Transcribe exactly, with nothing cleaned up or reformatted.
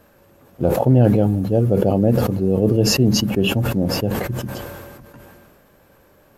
La Première Guerre mondiale va permettre de redresser une situation financière critique.